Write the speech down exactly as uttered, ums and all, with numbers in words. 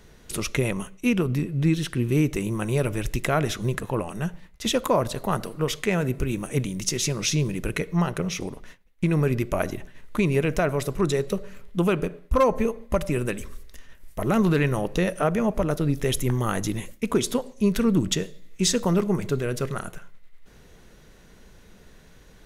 questo schema e lo di riscrivete in maniera verticale su un'unica colonna, ci si accorge quanto lo schema di prima e l'indice siano simili, perché mancano solo i numeri di pagina. Quindi in realtà il vostro progetto dovrebbe proprio partire da lì. Parlando delle note, abbiamo parlato di testi e immagine e questo introduce il secondo argomento della giornata.